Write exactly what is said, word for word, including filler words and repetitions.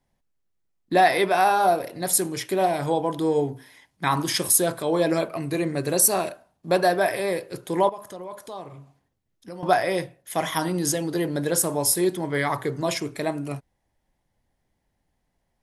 لا، ايه بقى نفس المشكله، هو برضو ما عندوش شخصيه قويه اللي هو يبقى مدير المدرسه. بدأ بقى ايه الطلاب اكتر واكتر اللي هم بقى ايه فرحانين ازاي مدير المدرسه بسيط وما بيعاقبناش والكلام ده.